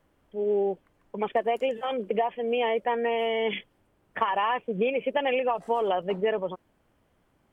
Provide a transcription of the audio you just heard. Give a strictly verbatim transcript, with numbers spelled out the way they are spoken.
που, που μας κατέκλυσαν, την κάθε μία ήταν ε, χαρά, συγκίνηση, ήταν λίγο απ' όλα, δεν ξέρω πώς να...